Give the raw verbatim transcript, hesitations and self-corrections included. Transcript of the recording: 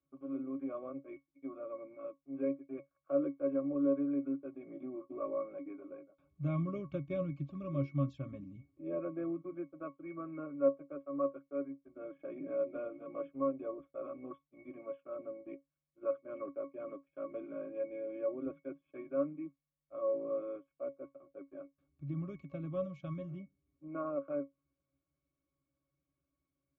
د لوري عوام ته کېږي دغه کوم ځای کې خلک تجمع لري دلته د ملي اردو عوام لګېدلی ده. د مړو ټپیانو کې څومره ماشومان شامل دي؟ یاره د حدود تقریبا د اته کسه ماته ښکاري چې د ماشومان دي او ورسره نور سپین ږیري مشران هم دي زخمیانو او ټپیانو کې شامل، یعنې یولس کسه شهیدان دي او شپږ کسه هم ټپیان. په دې مړو کې طالبان هم شامل دي؟ نه خیر.